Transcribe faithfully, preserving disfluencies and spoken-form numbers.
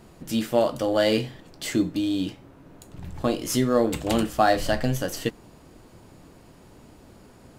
default delay to be zero point zero one five seconds. That's fifty.